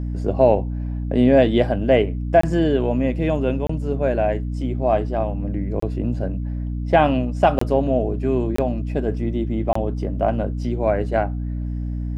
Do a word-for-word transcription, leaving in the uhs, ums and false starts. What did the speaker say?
的时候，因为也很累，但是我们也可以用人工智慧来计划一下我们旅游行程。像上个周末我就用 ChatGPT 帮我简单的计划一下